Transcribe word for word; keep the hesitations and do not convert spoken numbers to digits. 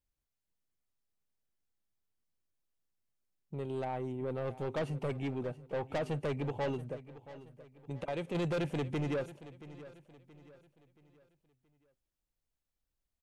من اللعيبه، انا ما اتوقعش انت هتجيبه ده، ما اتوقعش انت هتجيبه خالص ده. انت عرفت من الدوري الفلبيني دي اصلا؟